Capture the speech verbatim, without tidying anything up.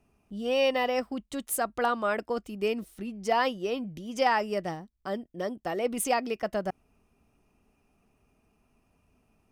ಏನರೇ ಹುಚ್ಚುಚ್ಚ್ ಸಪ್ಪಳಾ ಮಾಡ್ಕೋತ್ ಇದೇನ್ ಫ್ರಿಜ್ಜಾ ಏನ್ ಡಿ.ಜೆ. ಆಗ್ಯಾದಾ ಅಂತ್ ನಂಗ್ ತಲಿಬಿಸಿ ಆಗ್ಲಿಕತ್ತದ.